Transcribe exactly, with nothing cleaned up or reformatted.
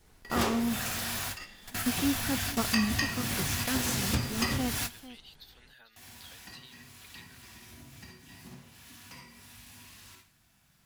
Oh, ich muss gerade warten, was ist das? Bericht von Herrn Trentin beginnen.